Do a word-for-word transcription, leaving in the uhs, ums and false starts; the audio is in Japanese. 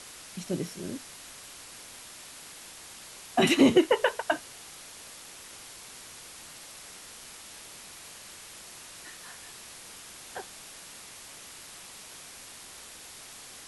人です。